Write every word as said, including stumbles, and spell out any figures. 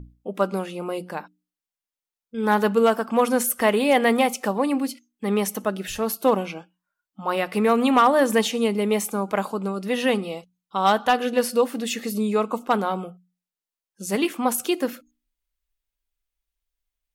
у подножья маяка. Надо было как можно скорее нанять кого-нибудь на место погибшего сторожа. Маяк имел немалое значение для местного пароходного движения, а также для судов, идущих из Нью-Йорка в Панаму. Залив москитов